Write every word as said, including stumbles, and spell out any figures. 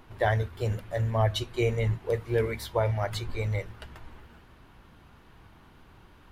Daniken and Marchikainen, with lyrics by Marchikainen.